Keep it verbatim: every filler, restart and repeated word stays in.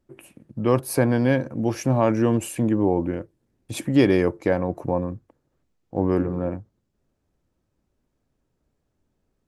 Dört seneni boşuna harcıyormuşsun gibi oluyor. Hiçbir gereği yok yani okumanın o bölümlere.